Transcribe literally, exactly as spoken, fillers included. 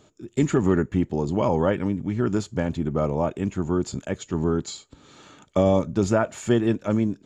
introverted people as well, right? I mean, we hear this bantied about a lot, introverts and extroverts. Uh, does that fit in? I mean,